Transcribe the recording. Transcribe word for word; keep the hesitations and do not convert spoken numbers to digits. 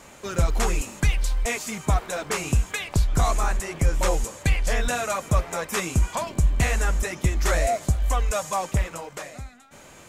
for the queen, bitch, and she popped the bean. Bitch, call my niggas over, bitch, and let her fuck the team. Ho. And I'm taking drags from the volcano bag.